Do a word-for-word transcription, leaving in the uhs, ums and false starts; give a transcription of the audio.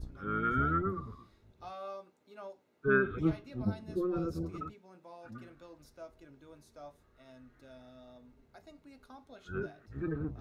tonight. Um, you know, the idea behind this was to get people involved, get them building stuff, get them doing stuff, and um, I think we accomplished that.